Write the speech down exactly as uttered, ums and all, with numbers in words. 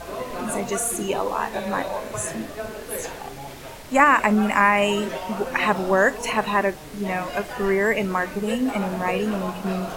because I just see a lot of my oldest. Yeah, I mean, I w- have worked, have had a, you know, a career in marketing and in writing and in communication.